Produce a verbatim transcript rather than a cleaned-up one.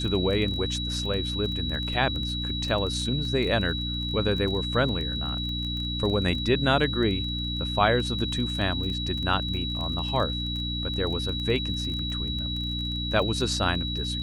to the way in which the slaves lived in their cabins could tell as soon as they entered whether they were friendly or not. For when they did not agree, the fires of the two families did not meet on the hearth, but there was a vacancy between them. That was a sign of disagreement.